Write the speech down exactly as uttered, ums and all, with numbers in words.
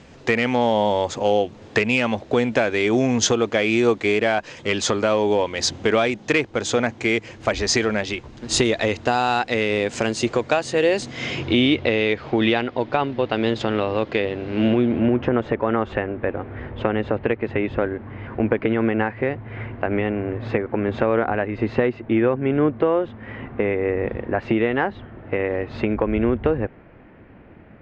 Tenemos o teníamos cuenta de un solo caído que era el soldado Gómez, pero hay tres personas que fallecieron allí. Sí, está eh, Francisco Cáceres y eh, Julián Ocampo, también son los dos que muy, mucho no se conocen, pero son esos tres que se hizo el, un pequeño homenaje. También se comenzó a las dieciséis y dos minutos, eh, las sirenas, eh, cinco minutos.